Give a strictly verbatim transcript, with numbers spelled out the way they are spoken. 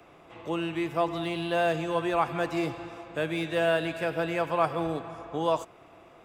قل بفضل الله وبرحمته فبذلك فليفرحوا هو